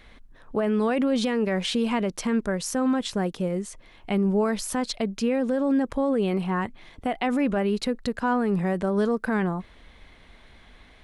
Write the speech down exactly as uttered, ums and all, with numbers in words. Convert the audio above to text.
When Lloyd was younger, she had a temper so much like his, and wore such a dear little Napoleon hat that everybody took to calling her the Little Colonel.